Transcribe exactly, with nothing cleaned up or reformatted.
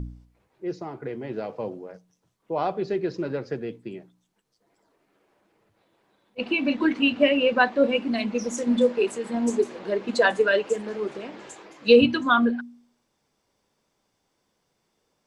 इस आंकड़े में इजाफा हुआ है। तो आप इसे किस नज़र से देखती हैं? देखिए बिल्कुल ठीक है, ये बात तो है कि नब्बे परसेंट जो केसेस हैं वो घर की चारदीवारी के अंदर होते हैं। यही तो मामला